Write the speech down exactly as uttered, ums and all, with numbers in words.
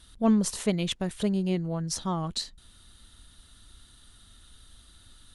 One must finish by flinging in one's heart.